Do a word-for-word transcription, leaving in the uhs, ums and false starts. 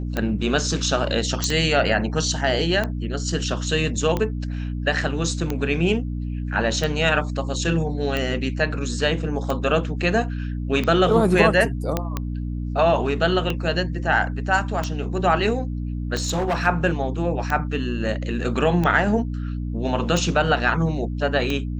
كان بيمثل شخ- شخصية، يعني قصة حقيقية، بيمثل شخصية ضابط دخل وسط مجرمين علشان يعرف تفاصيلهم وبيتاجروا ازاي في المخدرات وكده، ويبلغ شبه القيادات. ديبارتد اه. اه، ويبلغ القيادات بتاع بتاعته عشان يقبضوا عليهم. بس هو حب الموضوع وحب ال... الإجرام معاهم، ومرضاش يبلغ عنهم، وابتدى ايه